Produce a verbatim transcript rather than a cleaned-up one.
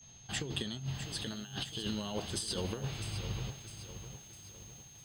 Natural Guinea is going to match in well with the silver.